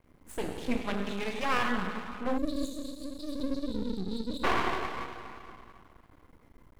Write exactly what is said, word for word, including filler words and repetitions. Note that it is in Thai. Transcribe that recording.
สื่อพิมพ์วันนี้หรือยังลุง